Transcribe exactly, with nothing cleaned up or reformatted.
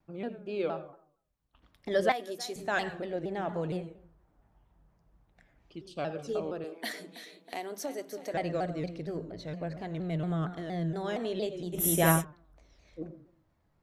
Mio Dio. Lo sai chi ci sta in quello di Napoli? Chi c'è, per Sì. favore? Eh, non so se tu te la ricordi perché tu c'hai qualche anno in meno, ma eh, Noemi Letizia.